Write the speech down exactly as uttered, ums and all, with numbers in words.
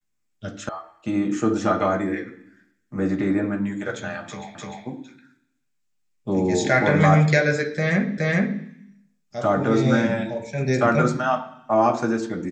अच्छा, कि शुद्ध शाकाहारी रहेगा, वेजिटेरियन मेन्यू ही रखना है हम लोगों को। तो ठीक है, स्टार्टर और में हम क्या ले सकते हैं हैं आपको स्टार्टर्स मैं में, ऑप्शन दे देता स्टार्टर्स हूँ। में आप आप सजेस्ट कर दीजिए।